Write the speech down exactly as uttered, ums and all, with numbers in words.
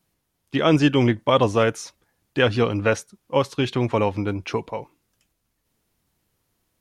Die Ansiedlung liegt beiderseits der hier in West-Ost-Richtung verlaufenden Zschopau.